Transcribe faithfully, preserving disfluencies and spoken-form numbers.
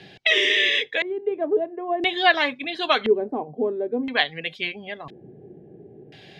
ก็ยินดีกับเพื่อนด้วยนี่คืออะไรนี่คือแบบอยู่กันสองคนแล้วก็มีแหวนอยู่ในเค้กอย่างเงี้ยหรอ